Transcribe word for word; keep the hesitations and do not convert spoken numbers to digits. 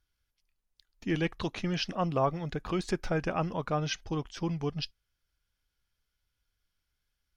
Die elektrochemischen Anlagen und der größte Teil der anorganischen Produktion wurden